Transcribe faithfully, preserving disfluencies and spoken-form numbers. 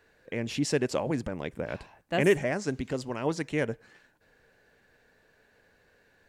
And she said it's always been like that. That's... And it hasn't, because when I was a kid,